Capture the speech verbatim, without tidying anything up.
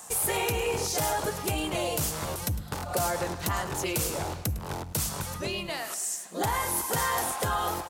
Seashell bikini, garden panty, Venus. Let's blast off.